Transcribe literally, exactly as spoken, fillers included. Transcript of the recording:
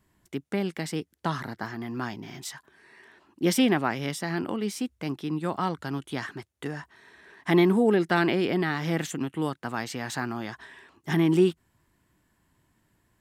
pelkäsi tahrata hänen maineensa. Ja siinä vaiheessa hän oli sittenkin jo alkanut jähmettyä. Hänen huuliltaan ei enää hersynyt luottavaisia sanoja. Hänen liikkeensä